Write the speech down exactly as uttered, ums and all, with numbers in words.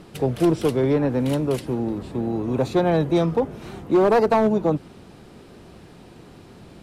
concurso que viene teniendo su, su duración en el tiempo, y la verdad que estamos muy contentos.